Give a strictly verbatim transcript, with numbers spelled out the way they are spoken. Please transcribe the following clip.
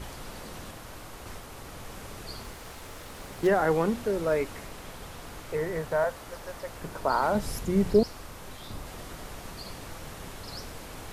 Yeah, I wonder, like, is that specific to class, do you think?